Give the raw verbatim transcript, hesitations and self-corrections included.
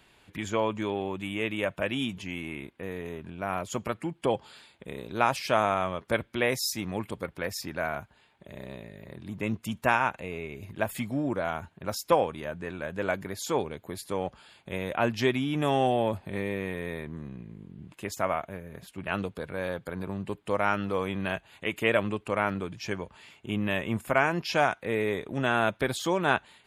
L'episodio di ieri a Parigi eh, la, soprattutto eh, lascia perplessi, molto perplessi la, eh, l'identità e la figura, la storia del, dell'aggressore, questo eh, algerino eh, che stava eh, studiando per eh, prendere un dottorando in, e eh, che era un dottorando, dicevo, in, in Francia, eh, una persona